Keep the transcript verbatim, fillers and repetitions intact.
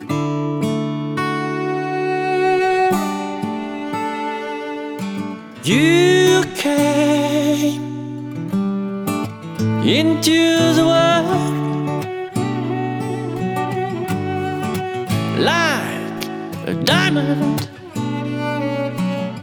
You came into the world like a diamond.